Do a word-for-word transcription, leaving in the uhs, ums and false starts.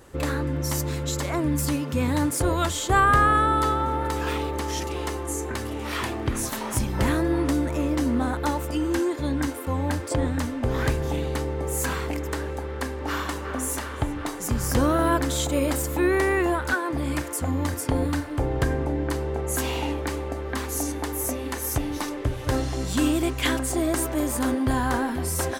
Ganz stellen sie gern zur Schau. Bleiben stets geheimnisvoll. Sie landen immer auf ihren Pfoten. Sagt man aus. Sie sorgen stets für Anekdoten. Sehen lassen sie sich. Jede Katze ist besonders